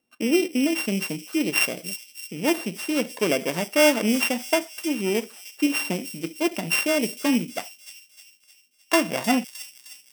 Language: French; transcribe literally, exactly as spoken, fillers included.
Oui, mais ce ne sont plus les seuls. Vos futurs collaborateurs ne savent pas toujours qu'ils sont de potentiels candidats. Au revoir.